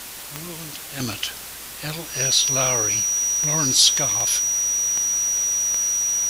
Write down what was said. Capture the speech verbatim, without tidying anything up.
Roland Emmett, L S Lowry, Lawrence Scoff,